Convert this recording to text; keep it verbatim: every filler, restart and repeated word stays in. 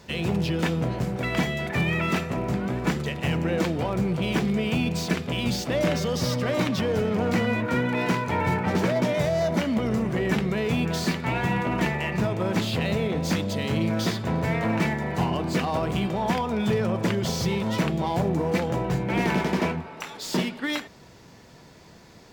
Angel. To everyone he meets, he stays a stranger. With every move he makes, another chance he takes, odds are he won't live to see tomorrow.